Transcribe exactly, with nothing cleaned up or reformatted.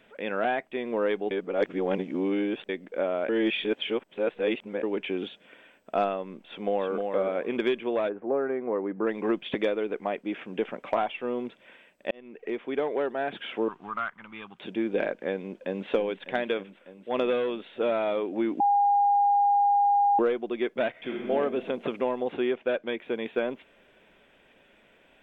interacting. We're able to berakviewende use uh, which is um, some more, more uh, individualized learning where we bring groups together that might be from different classrooms. And if we don't wear masks, we're we're not going to be able to do that. And and so it's kind of one of those uh, we we're able to get back to more of a sense of normalcy, if that makes any sense.